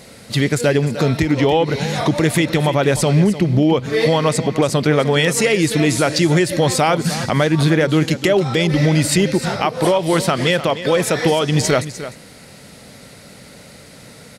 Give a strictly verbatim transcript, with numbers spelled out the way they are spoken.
A gente vê que a cidade é um canteiro de obra, que o prefeito tem uma avaliação muito boa com a nossa população três-lagoense, e é isso, o legislativo responsável, a maioria dos vereadores que quer o bem do município, aprova o orçamento, apoia essa atual administração.